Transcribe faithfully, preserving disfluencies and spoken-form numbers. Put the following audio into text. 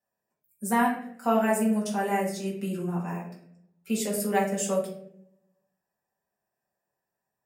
زن کاغذی مچاله از جیب بیرون آورد. پیش صورت شوک